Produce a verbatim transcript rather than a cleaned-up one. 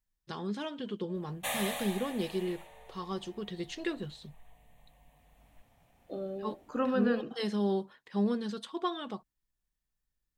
나온 사람들도 너무 많다. 약간 이런 얘기를 봐가지고 되게 충격이었어. 병, 어, 그러면은, 병원에서, 병원에서 처방을 받고